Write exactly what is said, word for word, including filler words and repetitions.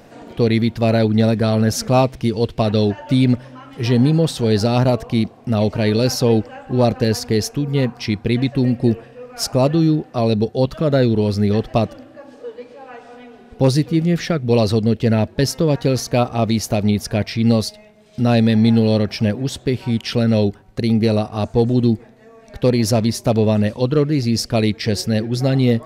ktorí vytvárajú nelegálne skládky odpadov tým, že mimo svoje záhradky na okraji lesov, u artéskej studne či pri bytunku skladujú alebo odkladajú rôzny odpad. Pozitívne však bola zhodnotená pestovateľská a výstavnícka činnosť, najmä minuloročné úspechy členov Tringela a Pobudu, ktorí za vystavované odrody získali čestné uznanie